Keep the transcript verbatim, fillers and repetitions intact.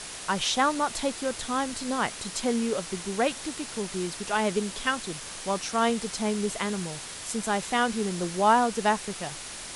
I shall not take your time tonight to tell you of the great difficulties which I have encountered while trying to tame this animal, since I found him in the wilds of Africa.